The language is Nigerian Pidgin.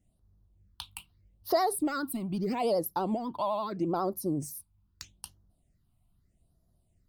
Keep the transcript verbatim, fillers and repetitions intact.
First mountain be the highest among all the mountains.